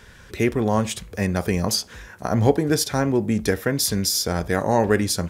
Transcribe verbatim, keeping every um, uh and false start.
Paper launched and nothing else. I'm hoping this time will be different since uh, there are already some